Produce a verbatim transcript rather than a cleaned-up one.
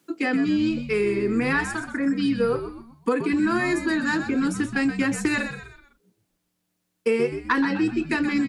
que a mí eh, me ha sorprendido, porque no es verdad que no sepan qué hacer. Eh, analíticamente